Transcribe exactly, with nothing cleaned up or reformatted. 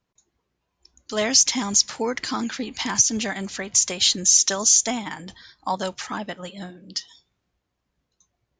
Blairstown's poured concrete passenger and freight stations still stand, although privately owned.